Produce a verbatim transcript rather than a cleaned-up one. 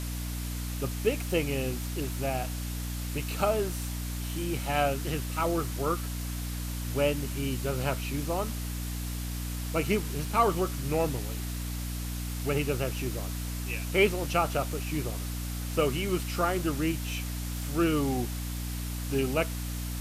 The big thing is, is that because he has, his powers work when he doesn't have shoes on. Like, he, his powers work normally when he doesn't have shoes on. Yeah. Hazel and Cha-Cha put shoes on him. So he was trying to reach through the elect